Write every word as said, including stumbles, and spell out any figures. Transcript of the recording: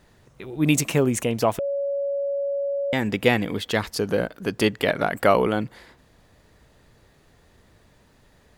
we need to kill these games off. And again, it was Jata that, that did get that goal, and